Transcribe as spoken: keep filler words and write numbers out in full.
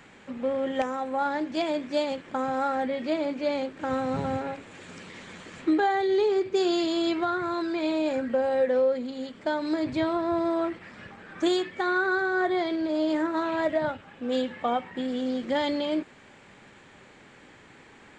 बुलावा जय जयकार जय जयकार। बलि देवा में बड़ो ही कमजोर थी तार निहारा में पापी घन